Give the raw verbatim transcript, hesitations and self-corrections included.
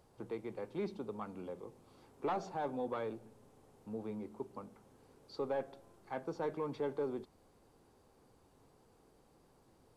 to take it at least to the mandal level, plus have mobile moving equipment, so that at the cyclone shelters, which